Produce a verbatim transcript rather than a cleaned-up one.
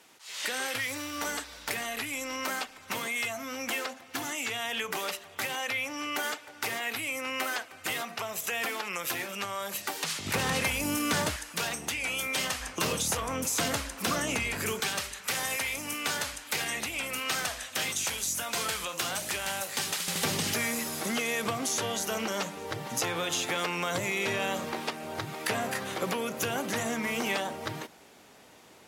Карина, Карина, мой ангел, моя любовь. Карина, Карина, я повторю вновь и вновь. Карина, богиня, луч солнца в моих руках. Карина, Карина, лечу с тобой в облаках. Ты небом создана, девочка моя, как будто для меня.